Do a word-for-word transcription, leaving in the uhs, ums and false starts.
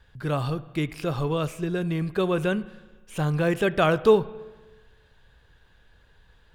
ग्राहक केकचं हवं असलेलं नेमकं वजन सांगायचं टाळतो.